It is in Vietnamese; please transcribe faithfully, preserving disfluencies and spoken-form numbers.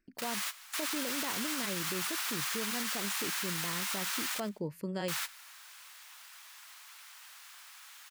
quan. Sau khi lãnh đạo nước này đề xuất chủ trương ngăn chặn sự truyền bá giá trị quan của phương Tây.